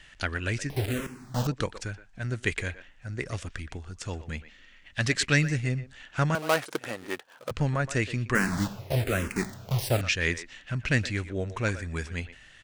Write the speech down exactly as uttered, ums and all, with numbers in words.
I related to him how the doctor and the vicar and the other people had told me, and explained to him how my life depended upon my taking brandy and blankets and sunshades and plenty of warm clothing with me,